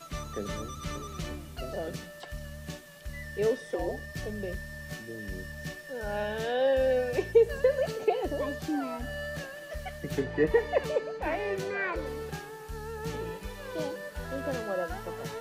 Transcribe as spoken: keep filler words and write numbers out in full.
Eu sou com B. Bonito. Ai, isso não quer. Fascinado. O quê? Fascinado. Quem é o namorado do papai?